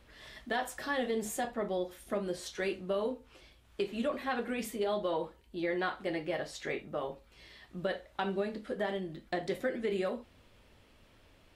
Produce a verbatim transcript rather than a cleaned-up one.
That's kind of inseparable from the straight bow. If you don't have a greasy elbow, you're not gonna get a straight bow. But I'm going to put that in a different video.